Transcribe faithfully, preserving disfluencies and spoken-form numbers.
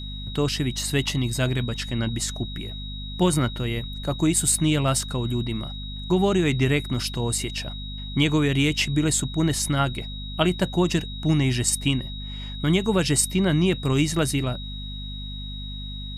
Tošević, svećenik Zagrebačke nadbiskupije. Poznato je kako Isus nije laskao ljudima. Govorio je direktno što osjeća. Njegove riječi bile su pune snage, ali također pune i žestine. No njegova žestina nije proizlazila